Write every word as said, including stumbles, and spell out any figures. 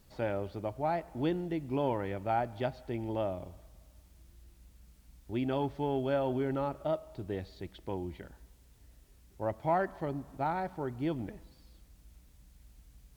ourselves to the white windy glory of thy justing love. We know full well we're not up to this exposure. For apart from thy forgiveness,